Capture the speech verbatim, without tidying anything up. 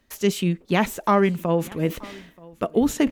issue, yes, are involved with, but also